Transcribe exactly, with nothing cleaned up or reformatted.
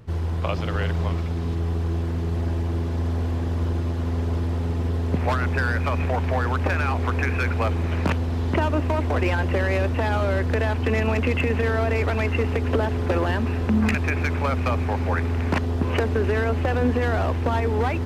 Positive rate of climate. Fort Ontario, South four forty, we're ten out for two six left. South four forty, Ontario Tower, good afternoon, wind two two zero at eight, runway two six left, clear land. two six left, South four forty. Cessna zero seven zero, fly right